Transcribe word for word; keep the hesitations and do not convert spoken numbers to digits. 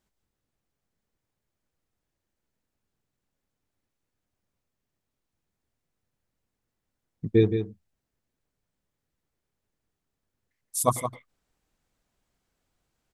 بيض. صح.